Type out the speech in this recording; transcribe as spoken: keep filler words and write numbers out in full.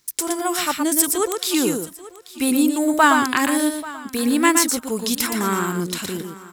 रेस्टुरेन्टआव हाबनो जोबोद गियो बेनि न' बां आरो बेनि मानसिफोरखौ गिथावना नुथारो